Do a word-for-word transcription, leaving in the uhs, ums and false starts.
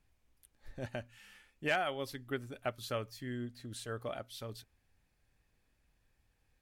Yeah, it was a good episode, two two circle episodes.